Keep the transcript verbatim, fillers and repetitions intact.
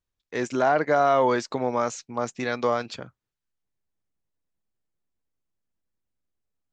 ¿Es larga o es como más, más tirando ancha?